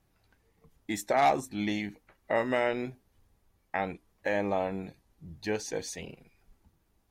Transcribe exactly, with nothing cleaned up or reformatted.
It stars Liv Ullmann and Erland Josephson.